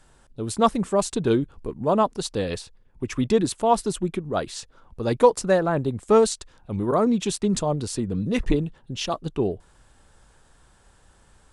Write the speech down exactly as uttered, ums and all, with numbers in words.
There was nothing for us to do but run up the stairs, which we did as fast as we could race, but they got to their landing first, and we were only just in time to see them nip in and shut the door.